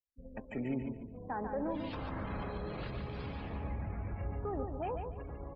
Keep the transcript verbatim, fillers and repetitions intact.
actually Shantanu तू इथे